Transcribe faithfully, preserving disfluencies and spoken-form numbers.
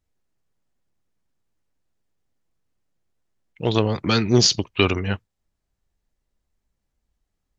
O zaman ben Innsbruck diyorum ya.